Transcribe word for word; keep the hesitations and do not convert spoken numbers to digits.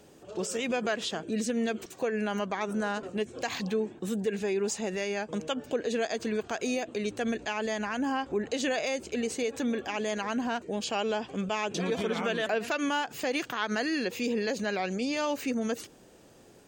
وصعيبة برشا. يلزمنا كلنا مع بعضنا نتحدوا ضد الفيروس هذايا، نطبقوا الإجراءات الوقائية اللي تم الإعلان عنها والإجراءات اللي سيتم الإعلان عنها، وإن شاء الله من بعد يخرج بلاغ. فما فريق عمل فيه اللجنة العلمية وفيه ممثل